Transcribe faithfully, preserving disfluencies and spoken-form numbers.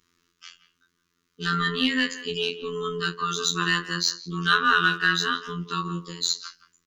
La mania d'adquirir un munt de coses barates donava a la casa un to grotesc.